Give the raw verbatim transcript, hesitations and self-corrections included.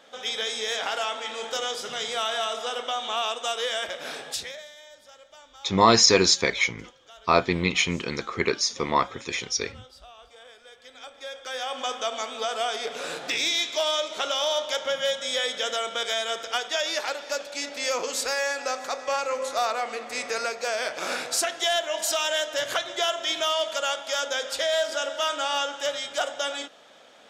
दी रही है, हरामी नू तरस नहीं आया, ज़रबा मारदा रहा है। To my satisfaction, I have been mentioned in the credits for my proficiency.